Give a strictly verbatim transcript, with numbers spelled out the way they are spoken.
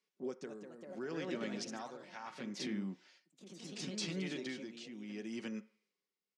what they're, what they're, what they're really, really doing is now they're having to continue, continue to do the Q E at even